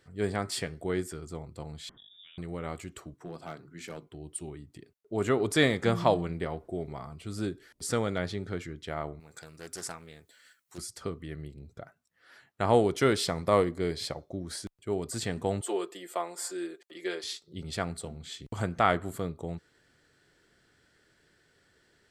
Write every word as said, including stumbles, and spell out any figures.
有点像潜规则这种东西，你为了要去突破它，你必须要多做一点。我觉得我之前也跟浩文聊过嘛、嗯、就是身为男性科学家，我们可能在这上面不是特别敏感。然后我就想到一个小故事，就我之前工作的地方是一个影像中心，很大一部分工